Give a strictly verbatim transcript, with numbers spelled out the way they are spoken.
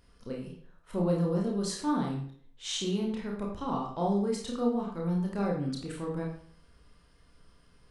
for when the weather was fine, she and her papa always took a walk around the gardens before breakfast.